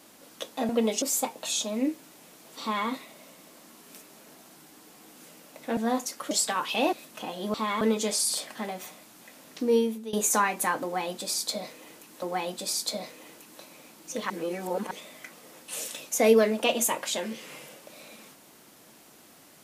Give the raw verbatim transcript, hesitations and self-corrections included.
I'm going to draw a section of hair. A vertical start here. Okay, your hair. I'm going to just kind of move the sides out the way, just to the way, just to see how to move your arm. So you want to get your section.